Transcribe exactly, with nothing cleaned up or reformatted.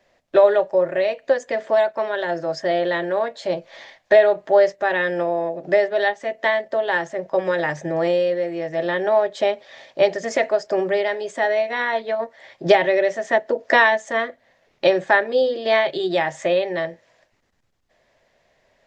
Lo, lo correcto es que fuera como a las doce de la noche, pero pues para no desvelarse tanto, la hacen como a las nueve, diez de la noche. Entonces se acostumbra ir a misa de gallo, ya regresas a tu casa en familia y ya cenan.